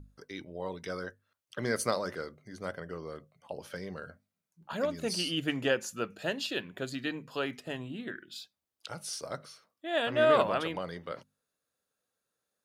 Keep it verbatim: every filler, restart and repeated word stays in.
eight war altogether. I mean, it's not like a he's not going to go to the Hall of Fame or. I don't Indians. think he even gets the pension because he didn't play ten years. That sucks. Yeah, I mean, no, he made a bunch I mean, of money, but